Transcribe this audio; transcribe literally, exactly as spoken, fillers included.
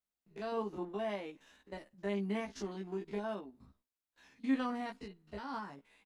go the way that they naturally would go. You don't have to die